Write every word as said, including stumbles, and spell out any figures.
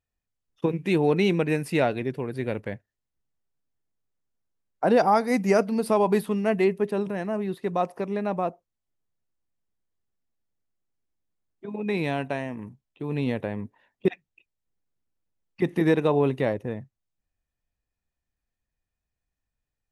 सुनती हो नहीं, इमरजेंसी आ गई थी थोड़ी सी घर पे। अरे आ गई थी यार, तुम्हें सब अभी सुनना, डेट पे चल रहे हैं ना अभी, उसके बाद कर लेना बात। क्यों नहीं यार टाइम, क्यों नहीं है टाइम? कि, कितनी देर का बोल के आए थे?